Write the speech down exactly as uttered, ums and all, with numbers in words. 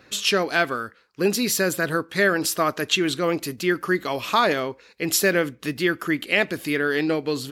show ever, Lindsay says that her parents thought that she was going to Deer Creek, Ohio, instead of the Deer Creek Amphitheater in Noblesville.